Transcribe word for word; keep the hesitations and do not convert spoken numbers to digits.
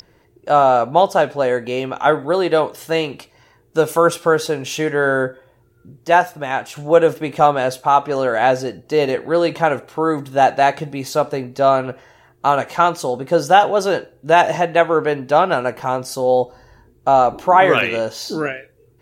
uh, multiplayer game, I really don't think the first-person shooter deathmatch would have become as popular as it did. It really kind of proved that that could be something done on a console, because that wasn't that had never been done on a console uh, prior right, to this. Right.